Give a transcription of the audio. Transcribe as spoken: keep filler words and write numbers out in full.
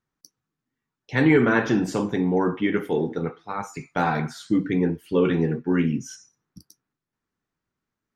Can you imagine something more beautiful than a plastic bag swooping and floating in a breeze?